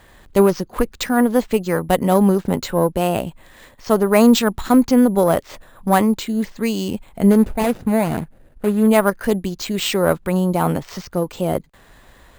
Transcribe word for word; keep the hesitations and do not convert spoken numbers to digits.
There was a quick turn of the figure, but no movement to obey. So the ranger pumped in the bullets, one, two, three, and then twice more, for you never could be too sure of bringing down the Cisco Kid.